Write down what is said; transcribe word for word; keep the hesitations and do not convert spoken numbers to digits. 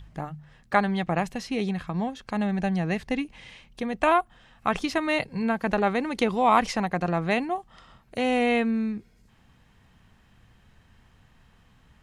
Κάναμε μια παράσταση, έγινε χαμός, κάναμε μετά μια δεύτερη και μετά αρχίσαμε να καταλαβαίνουμε και εγώ άρχισα να καταλαβαίνω ε,